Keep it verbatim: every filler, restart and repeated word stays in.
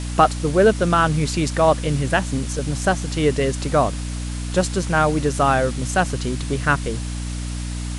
But the will of the man who sees God in his essence of necessity adheres to God, just as now we desire of necessity to be happy.